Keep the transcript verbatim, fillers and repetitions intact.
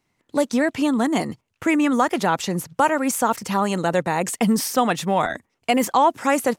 Like European linen, premium luggage options, buttery soft Italian leather bags, and so much more. And is all priced at